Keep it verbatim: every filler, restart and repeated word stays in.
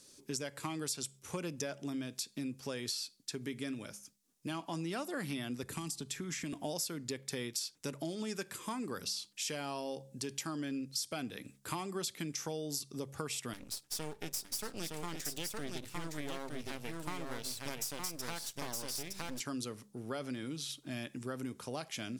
is that Congress has put a debt limit in place to begin with. Now, on the other hand, the Constitution also dictates that only the Congress shall determine spending. Congress controls the purse strings. So it's certainly so contradictory it's certainly that here we are, we have a Congress that sets tax policy in terms of revenues and revenue collection,